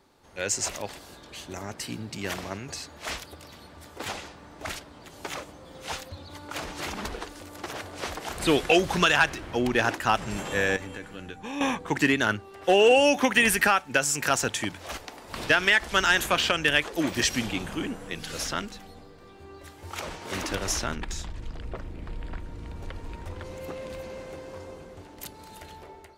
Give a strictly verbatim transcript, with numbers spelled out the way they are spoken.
Da ist es auch Platin, Diamant. So, oh, guck mal, der hat, oh, der hat Karten-Hintergründe. Äh, oh, guck dir den an. Oh, guck dir diese Karten. Das ist ein krasser Typ. Da merkt man einfach schon direkt, oh, wir spielen gegen Grün. Interessant. Interessant.